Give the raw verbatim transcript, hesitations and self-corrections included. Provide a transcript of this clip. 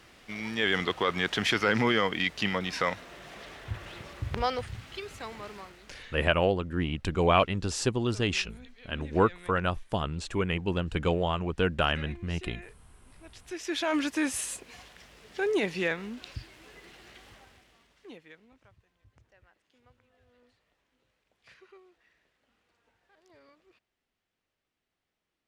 Nie wiem dokładnie, czym się zajmują i kim oni są. Mormonów, kim są Mormoni? They had all agreed to go out into civilization and work for enough funds to enable them to go on with their diamond making. Znaczy, coś słyszałam, że to jest... No nie wiem. Nie wiem, naprawdę nie wiem. Temat, kim mogli...